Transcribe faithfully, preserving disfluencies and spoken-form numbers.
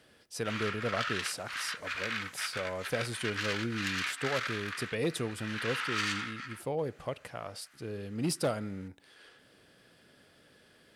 selvom det var det, der var blevet sagt oprindeligt. Så Færdselsstyrelsen var ude i et stort øh, tilbagetog, som vi drøftede i, i, i forrige podcast. Øh, ministeren